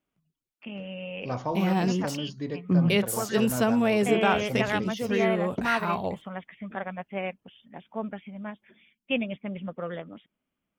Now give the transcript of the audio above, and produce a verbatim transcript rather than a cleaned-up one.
Eh, La fauna and está més directamente it's in relacionada some amb ways el about eh, la gran thinking mayoría de through las madres, how que son las que se encargan de hacer pues, las compras y demás, tienen este mismo problema.